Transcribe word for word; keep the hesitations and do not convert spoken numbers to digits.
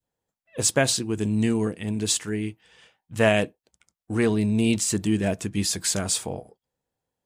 especially with a newer industry that really needs to do that to be successful.